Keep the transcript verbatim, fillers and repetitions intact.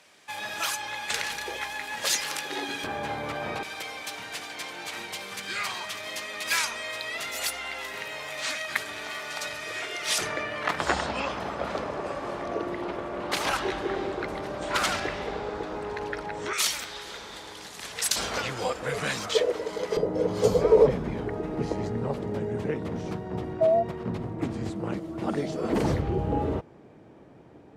It is my punishment.